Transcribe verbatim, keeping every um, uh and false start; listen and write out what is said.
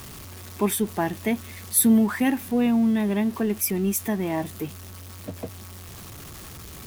Por su parte, su mujer fue una gran coleccionista de arte.